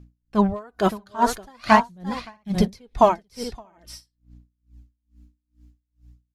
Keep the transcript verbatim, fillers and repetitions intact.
the work of Costa Hackman into two parts.